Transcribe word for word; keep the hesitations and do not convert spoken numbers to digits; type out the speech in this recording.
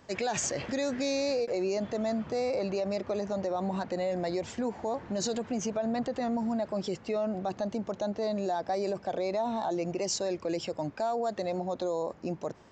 de clase. Creo que evidentemente el día miércoles donde vamos a tener el mayor flujo. Nosotros principalmente tenemos una congestión bastante importante en la calle Los Carreras al ingreso del Colegio Concagua, tenemos otro importante